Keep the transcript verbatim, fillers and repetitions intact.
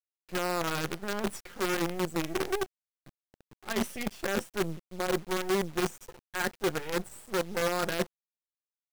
God, that's crazy. Icy chest and my brain just activates the moronic.